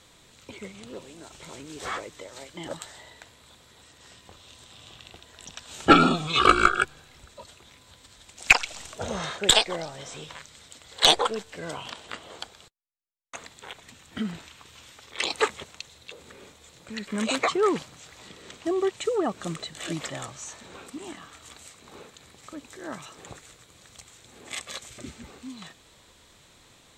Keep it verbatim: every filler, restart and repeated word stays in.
Here, you really not probably need it right there, right now. Oh, good girl, Izzy. Good girl. There's number two. Number two, welcome to Free Bells. Yeah. Good girl. Yeah.